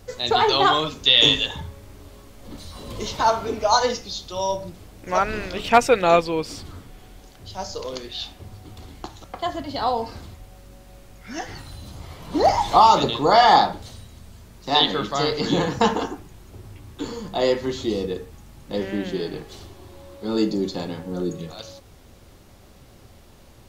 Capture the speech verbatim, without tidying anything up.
Er ist almost dead. Ich hab, bin gar nicht gestorben. Mann, ich hasse Nasus. Ich hasse euch. Ich hasse dich auch. Oh, the crab! I appreciate it. I appreciate it. Really do, Tanner. Really do.